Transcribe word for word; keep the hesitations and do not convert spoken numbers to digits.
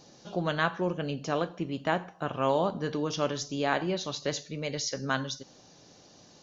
recomanable organitzar l'activitat a raó de dues hores diàries les tres primeres setmanes de juny.